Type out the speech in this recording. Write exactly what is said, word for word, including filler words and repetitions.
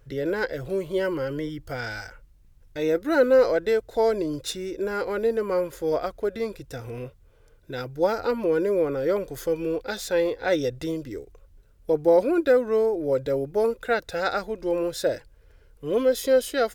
deɛ na ɛho hia maame yi paa. Ɛyɛbra na ɔde kɔ ne nkyi na ɔne ne manfo akɔdi nkitaho, na aboa ama ne wɔn ayɔnkofa mu asan ayɛ den bio. Wɔbɔ ho dawuro wɔ dawubɔ nkrataa ahodoɔ mu sɛ, nwomasuasuafo